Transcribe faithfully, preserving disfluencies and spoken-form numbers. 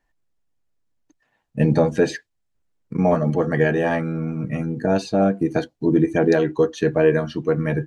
Entonces, bueno, pues me quedaría en, en casa, quizás utilizaría el coche para ir a un supermercado